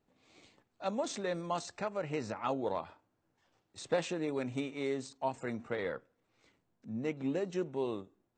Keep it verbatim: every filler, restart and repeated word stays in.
A Muslim must cover his awrah, especially when he is offering prayer. Negligible